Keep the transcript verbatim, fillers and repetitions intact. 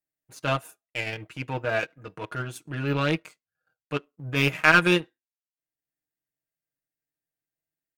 stuff and people that the bookers really like, but they haven't